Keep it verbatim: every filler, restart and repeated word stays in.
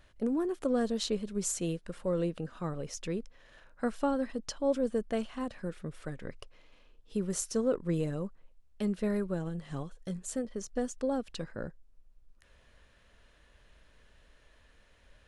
In one of the letters she had received before leaving Harley Street, her father had told her that they had heard from Frederick. He was still at Rio, and very well in health, and sent his best love to her.